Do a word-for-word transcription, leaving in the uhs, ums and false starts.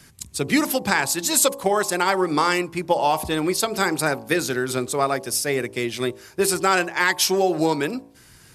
It's a beautiful passage. This, of course, and I remind people often, and we sometimes have visitors, and so I like to say it occasionally, this is not an actual woman.